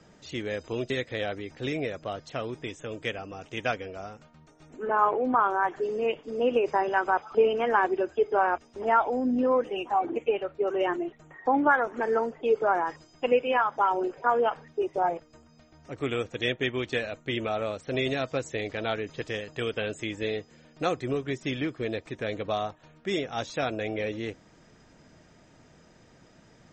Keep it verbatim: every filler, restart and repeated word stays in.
ရှိပဲဘုံကျဲခံရပြီးကလေးငယ်အပါ၆ဦးသေဆုံးခဲ့တာမှာဒေသခံကလာဦးမှာကဒီနေ့နေ့လေတိုင်းလောက်ကပြေးနဲ့လာပြီးတော့ပြစ်သွားတာမြောက်ဦးမျိုးလေတော့ပြစ်တယ်လို့ပြောလို့ရမယ်ဘုံကတော့နှလုံးကျေးသွားတာကလေးတယောက်အပါဝင်၆ယောက်ပြေးသွားတယ်အခုလိုသတင်းပေးပို့ချက်အပီမှာတော့စနေညအပတ်စဉ်ကဏ္ဍတွေဖြစ်တဲ့ဒိုတန်စီစဉ်နောက်ဒီမိုကရေစီလူ့ခွင့်နဲ့ခေတ်တိုင်းကဘာပြီးရင်အာရှနိုင်ငံရေး